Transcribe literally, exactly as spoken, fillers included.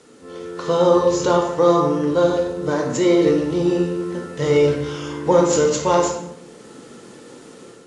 Closed off from love, I didn't need the pain. Once or twice